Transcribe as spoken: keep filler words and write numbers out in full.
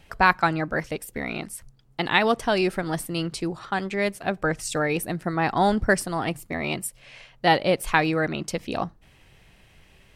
back on your birth experience. And I will tell you from listening to hundreds of birth stories and from my own personal experience that it's how you are made to feel.